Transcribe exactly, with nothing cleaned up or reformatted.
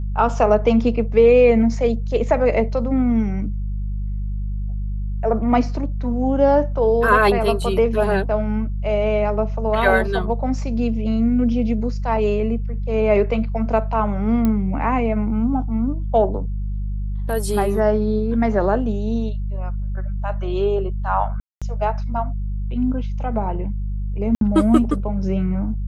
Nossa, ela tem que ver, não sei o que, sabe? É todo um... uma estrutura toda ah, para ela poder vir. Uhum. Então, é, ela falou, Melhor ah, eu não. só vou conseguir vir no dia de buscar ele, porque aí eu tenho que contratar um. Ah, é um, um rolo. Tadinho. Mas aí, mas ela liga pra perguntar dele e tal. Seu gato não dá um pingo de trabalho. Ele é muito bonzinho.